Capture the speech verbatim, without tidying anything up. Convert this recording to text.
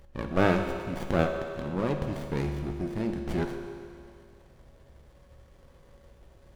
At last, he stopped and wiped his face with his handkerchief.